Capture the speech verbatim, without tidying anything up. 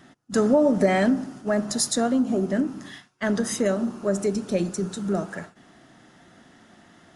The role then went to Sterling Hayden, and the film was dedicated to Blocker.